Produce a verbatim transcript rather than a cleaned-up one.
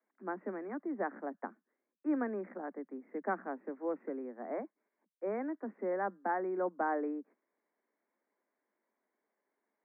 מה שמניע אותי זה החלטה. אם אני החלטתי שככה השבוע שלי ייראה, אין את השאלה בא לי, לא בא לי.